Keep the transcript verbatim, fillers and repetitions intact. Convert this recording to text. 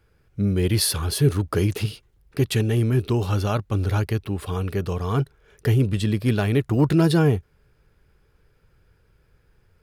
میری سانسیں رک گئی تھیں کہ چنئی میں دو ہزار پندرہ کے طوفان کے دوران کہیں بجلی کی لائنیں ٹوٹ نہ جائیں۔